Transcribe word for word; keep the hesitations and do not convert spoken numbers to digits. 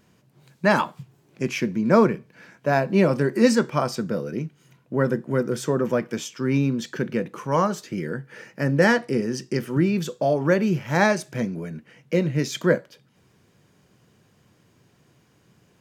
Now, it should be noted that, you know, there is a possibility where the where the sort of like the streams could get crossed here, and that is if Reeves already has Penguin in his script.